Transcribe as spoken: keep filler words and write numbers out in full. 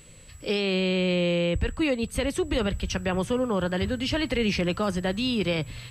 E per cui io inizierei subito, perché abbiamo solo un'ora, dalle dodici alle tredici, le cose da dire